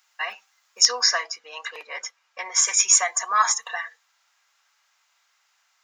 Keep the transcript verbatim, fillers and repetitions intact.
is also to be included in the city centre master plan.